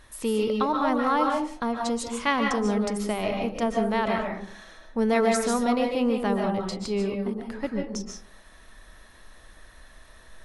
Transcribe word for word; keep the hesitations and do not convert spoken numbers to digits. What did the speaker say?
See, all my life, I've just had to learn to say it doesn't matter, when there were so many things I wanted to do and couldn't.